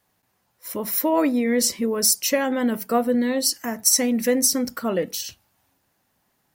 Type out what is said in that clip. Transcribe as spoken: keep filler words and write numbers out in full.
For four years he was chairman of governors at Saint Vincent College.